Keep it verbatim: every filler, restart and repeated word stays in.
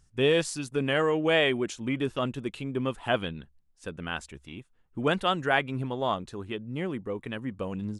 "This is the narrow way which leadeth unto the kingdom of heaven," said the master thief, who went on dragging him along till he had nearly broken every bone in his